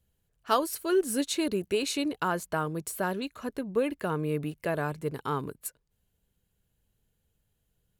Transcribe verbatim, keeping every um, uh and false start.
House full زٕ چھِ رِتیشِنۍ اَز تامٕچ ساروٕے کھۄتہٕ بٔڑ کامیٲبی قرار دِنہٕ آمٕژ۔